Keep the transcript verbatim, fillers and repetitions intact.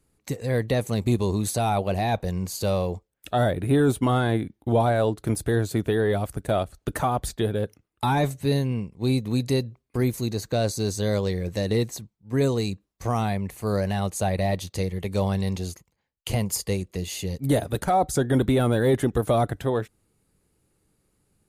there are definitely people who saw what happened, so... All right, here's my wild conspiracy theory off the cuff. The cops did it. I've been... We, we did briefly discuss this earlier, that it's really primed for an outside agitator to go in and just Kent State this shit. Yeah, the cops are going to be on their agent provocateur